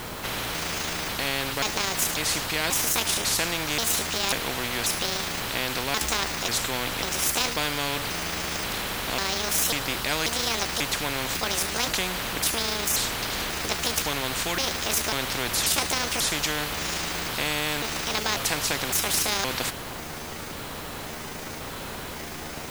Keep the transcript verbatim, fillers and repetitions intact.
And by A C P I, this is actually sending the A C P I over U S B, and the laptop is going into standby mode. Uh, you'll see the L E D on the P twenty-one forty is blinking, which means the P twenty-one forty is going through its shutdown procedure, and in about ten seconds or so, the